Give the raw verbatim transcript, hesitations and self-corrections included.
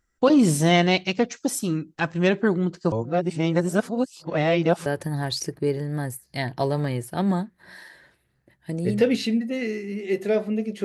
Pois é, né? É que, tipo assim, a primeira pergunta que eu vou ainda desafogo é a ideia. Zaten harçlık verilmez. Yani alamayız ama E hani tabii şimdi de etrafındaki